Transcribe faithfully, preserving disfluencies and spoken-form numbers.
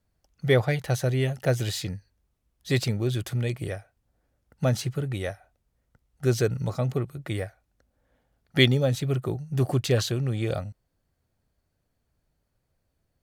बेवहाय थासारिया गाज्रिसिन, जेथिंबो जथुमनाय गैया, मानसिफोर गैया, गोजोन मोखांफोरबो गैया। बेनि मानसिफोरखौ दुखुथियासो नुयो आं।